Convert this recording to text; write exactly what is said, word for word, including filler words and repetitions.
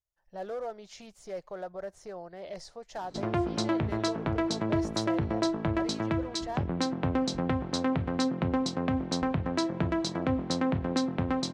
La loro amicizia e collaborazione è sfociata infine nel loro primo bestseller, Parigi brucia?